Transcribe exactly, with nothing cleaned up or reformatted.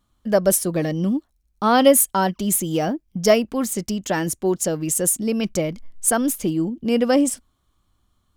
the ಬಸ್ಸುಗಳನ್ನು ಆರ್.ಎಸ್.ಆರ್.ಟಿ.ಸಿ ಯ Jaipur city transport services limited ಸಂಸ್ಥೆಯು ನಿರ್ವಹಿಸು